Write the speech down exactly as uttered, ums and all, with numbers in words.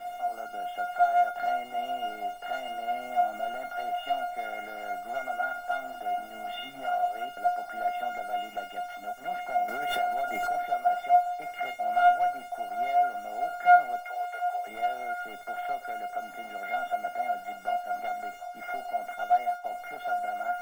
De se faire traîner et traîner. On a l'impression que le gouvernement tente de nous ignorer, la population de la vallée de la Gatineau. Nous, ce qu'on veut, c'est avoir des confirmations écrites. On envoie des courriels, on n'a aucun retour de courriel. C'est pour ça que le comité d'urgence ce matin a dit, bon, regardez, il faut qu'on travaille encore plus ardemment.